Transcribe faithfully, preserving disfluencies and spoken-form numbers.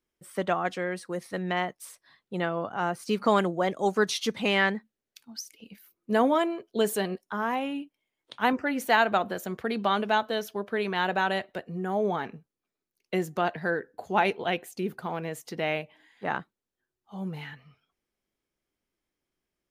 the Dodgers, with the Mets. You know, uh, Steve Cohen went over to Japan. Oh, Steve. No one, listen, I, I'm pretty sad about this. I'm pretty bummed about this. We're pretty mad about it, but no one is butthurt quite like Steve Cohen is today. Yeah. Oh, man.